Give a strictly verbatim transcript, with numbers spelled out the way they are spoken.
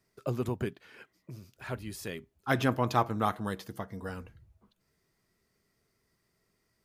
a little bit, how do you say? I jump on top and knock him right to the fucking ground.